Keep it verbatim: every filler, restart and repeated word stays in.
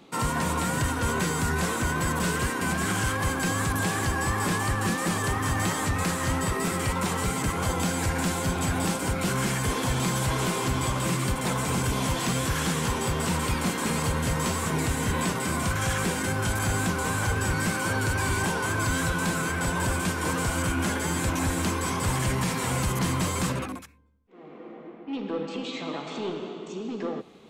运动需受到吸引及律动。